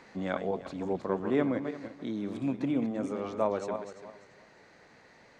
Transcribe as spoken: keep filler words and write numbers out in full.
от его проблемы, и внутри у меня зарождалась